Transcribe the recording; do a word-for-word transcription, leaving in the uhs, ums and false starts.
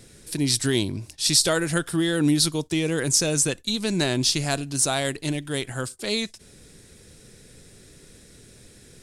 Tiffany's dream. She started her career in musical theater and says that even then she had a desire to integrate her faith